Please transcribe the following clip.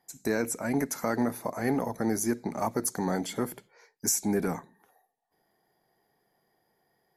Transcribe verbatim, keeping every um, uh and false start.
Der als eingetragener Verein organisierten Arbeitsgemeinschaft ist Nidda.